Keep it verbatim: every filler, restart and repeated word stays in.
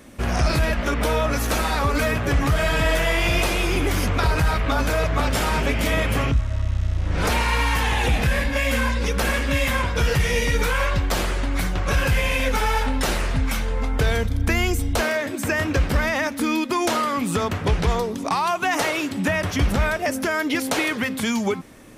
Let the bullets fly or let them rain. My life, my love, my time, it came from. Hey, you burn me up, you burn me up, believer, believer. Third things third, send a prayer to the ones up above. All the hate that you've heard has turned your spirit to a